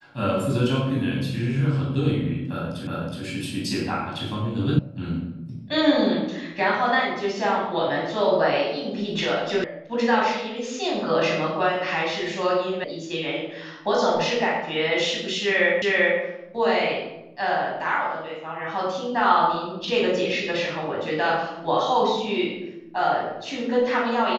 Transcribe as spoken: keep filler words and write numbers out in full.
呃，负责招聘的人其实是很乐于呃，就呃，就是去解答这方面的问嗯。嗯，然后那你就像我们作为应聘者，就是不知道是因为性格什么关，还是说因为一些原因，我总是感觉是不是是会呃打扰到对方。然后听到您这个解释的时候，我觉得我后续呃去跟他们要一